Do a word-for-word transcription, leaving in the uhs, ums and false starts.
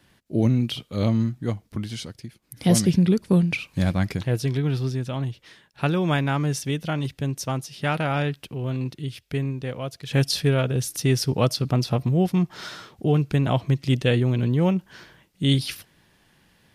und ähm, ja, politisch aktiv. Herzlichen Glückwunsch. Ja, danke. Herzlichen Glückwunsch, das wusste ich jetzt auch nicht. Hallo, mein Name ist Vedran, ich bin zwanzig Jahre alt und ich bin der Ortsgeschäftsführer des C S U-Ortsverbands Pfaffenhofen und bin auch Mitglied der Jungen Union. Ich